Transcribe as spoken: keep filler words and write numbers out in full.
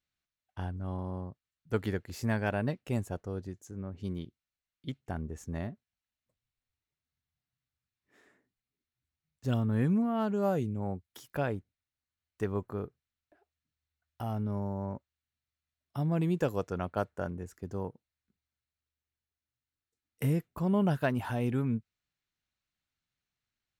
あの、ドキドキしながらね、検査当日の日に行ったんですね。じゃあ、あの、エムアールアイ の機械って僕、あの、あんまり見たことなかったんですけど、え、この中に入るん